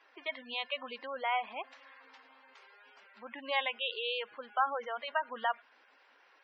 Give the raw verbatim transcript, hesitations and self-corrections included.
তেতিয়া ধুনীয়াকৈ গুলিটো ওলাই আহে বহুত ধুনীয়া লাগে এই ফুলপাহ হৈ যাওঁতে এইবাৰ গোলাপ